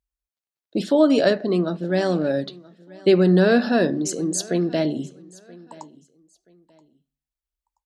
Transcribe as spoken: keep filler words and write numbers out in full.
Before the opening of the railroad, there were no homes in Spring Valley.